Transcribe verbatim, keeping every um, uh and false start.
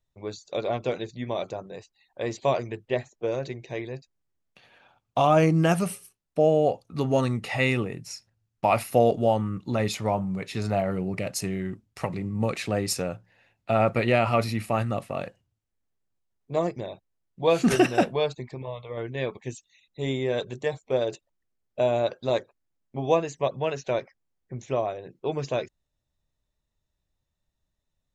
was I, I don't know if you might have done this. Uh, he's fighting the Death Bird in Caelid. I never fought the one in Caelid, but I fought one later on, which is an area we'll get to probably much later. Uh, but yeah, how did you find that fight? Nightmare. Worse than uh, worse than Commander O'Neill because he uh, the Death Bird uh like well one is like one is like can fly and almost like